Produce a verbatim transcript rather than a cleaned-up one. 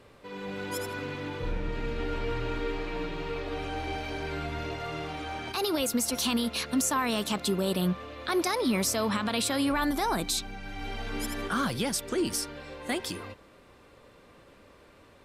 Anyways, Mister Kenny, I'm sorry I kept you waiting. I'm done here, so how about I show you around the village? Ah, yes, please. Thank you.